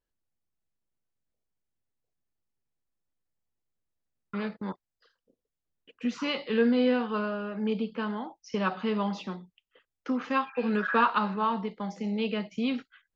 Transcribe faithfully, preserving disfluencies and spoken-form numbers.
Honnêtement. Tu sais, le meilleur, heu, médicament, c'est la prévention. Tout faire pour ne pas avoir des pensées négatives